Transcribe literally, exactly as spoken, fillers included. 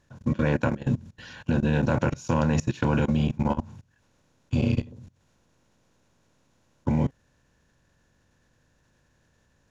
re también lo entendió otra persona y se llevó lo mismo. Eh, como